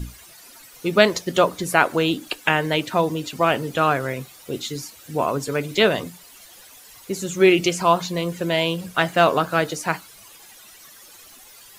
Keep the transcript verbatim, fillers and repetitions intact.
We went to the doctors that week and they told me to write in a diary, which is what I was already doing. This was really disheartening for me. I felt like I just had